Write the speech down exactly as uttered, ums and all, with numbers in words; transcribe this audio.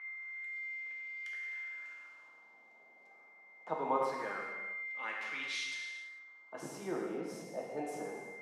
A couple months ago, I preached a series at Henson